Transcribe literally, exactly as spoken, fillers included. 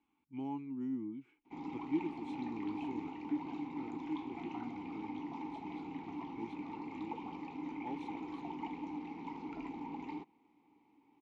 Montrouge, a beautiful summer resort frequented by the people of the island during the hot season of the basic recreation, also listed.